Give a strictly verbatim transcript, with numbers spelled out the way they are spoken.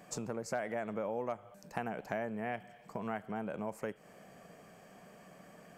until I started getting a bit older. ten out of ten, yeah, couldn't recommend it enough. Like.